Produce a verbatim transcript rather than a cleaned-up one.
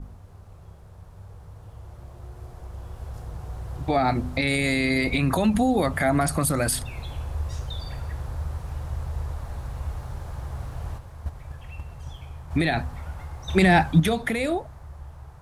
Buah, eh, ¿en compu o acá más consolas? Mira, mira, yo creo.